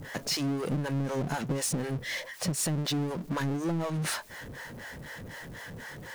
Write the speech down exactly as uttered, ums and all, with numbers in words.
to you in the middle of this and to send you my love